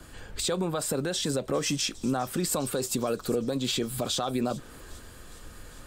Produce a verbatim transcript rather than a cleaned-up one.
Chciałbym Was serdecznie zaprosić na Freesound Festival, który odbędzie się w Warszawie na